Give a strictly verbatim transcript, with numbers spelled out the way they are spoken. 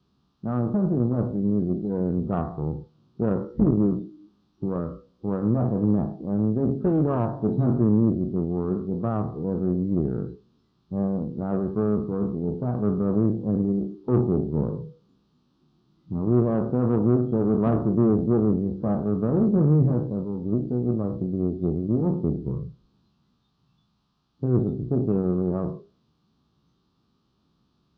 Now, something in Western music, uh, gospel, where two groups were, were neck and neck, and they trade off the country music awards about every year. And I refer, of course, to the Statler Brothers and the Oakwood Boys. Now, we have several groups that would like to be as good as the Statler Brothers, and we have several groups that would like to be as good as the Oakwood Boys. Here's a particularly out